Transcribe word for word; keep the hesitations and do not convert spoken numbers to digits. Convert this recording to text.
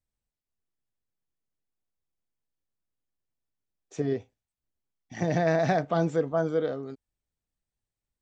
Sí. Panzer, Panzer.